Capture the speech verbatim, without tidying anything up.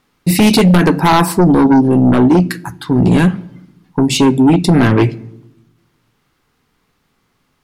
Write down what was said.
Defeated by the powerful nobleman Malik Attunya, whom she agreed to marry.